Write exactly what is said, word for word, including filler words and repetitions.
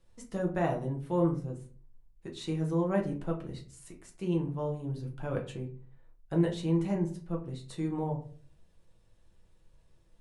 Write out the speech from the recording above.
Miss Dobell informs us that she has already published sixteen volumes of poetry and that she intends to publish two more.